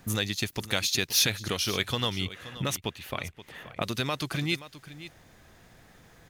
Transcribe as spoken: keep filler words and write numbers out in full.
znajdziecie w podcaście Trzech groszy o ekonomii na Spotify. A do tematu kredytu